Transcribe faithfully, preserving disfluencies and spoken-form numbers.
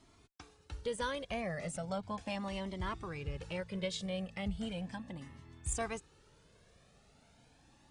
Design Air is a local family-owned and operated air conditioning and heating company. Service